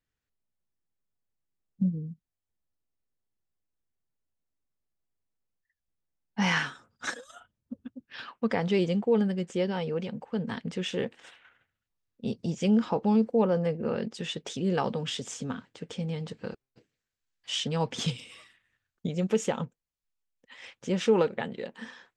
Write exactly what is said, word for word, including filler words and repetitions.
嗯。哎呀，我感觉已经过了那个阶段，有点困难，就是已已经好不容易过了那个就是体力劳动时期嘛，就天天这个屎尿屁已经不想结束了，感觉。